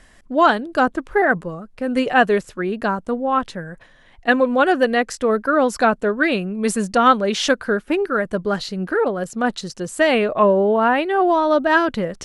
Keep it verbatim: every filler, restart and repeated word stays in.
One got the prayer book, and the other three got the water. And when one of the next-door girls got the ring, Missus Donnelly shook her finger at the blushing girl as much as to say, "Oh, I know all about it."